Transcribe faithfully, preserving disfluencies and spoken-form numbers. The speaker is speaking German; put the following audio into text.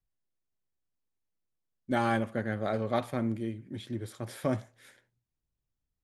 Nein, auf gar keinen Fall. Also Radfahren, geh- ich liebe es Radfahren.